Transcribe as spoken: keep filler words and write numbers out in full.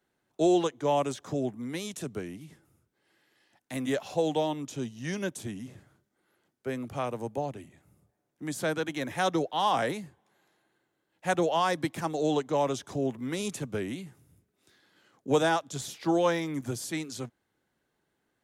all that God has called me to be, and yet hold on to unity being part of a body. Let me say that again. How do I, how do I become all that God has called me to be without destroying the sense of